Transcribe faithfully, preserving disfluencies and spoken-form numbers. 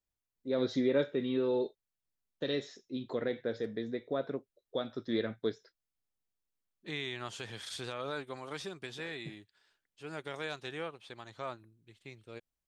digamos, si hubieras tenido tres incorrectas en vez de cuatro, ¿cuánto te hubieran puesto? Y no sé, la verdad, como recién empecé y yo en la carrera anterior se manejaban distinto.